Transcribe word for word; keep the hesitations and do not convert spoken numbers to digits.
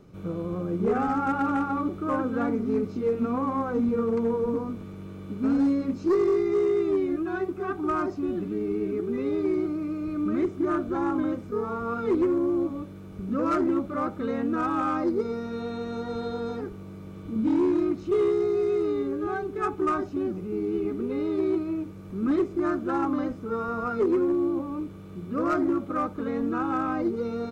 Стояв козак з дівчиною, дівчинонька плаче дрібними сльозами свою, долю проклинає. Дівчинонька плаче дрібними сльозами свою, долю проклинає.